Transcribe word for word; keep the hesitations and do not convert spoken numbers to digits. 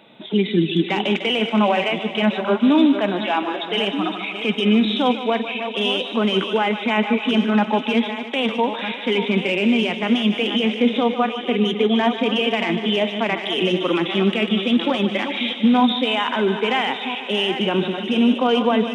le solicita el teléfono. Valga decir que nosotros nunca nos llevamos los teléfonos. Se tiene un software eh, con el cual se hace siempre una copia espejo, se les entrega inmediatamente y este software permite una serie de garantías para que la información que allí se encuentra no sea adulterada. Eh, digamos, tiene un código al